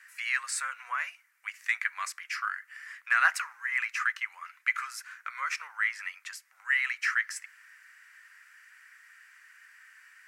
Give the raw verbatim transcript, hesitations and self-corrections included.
feel a certain way, we think it must be true. Now that's a really tricky one because emotional reasoning just really tricks the...